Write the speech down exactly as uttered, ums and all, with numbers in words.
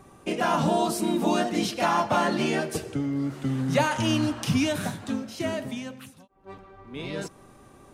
In der Hosen wurde ich gabaliert. Ja, in Kirche wird mir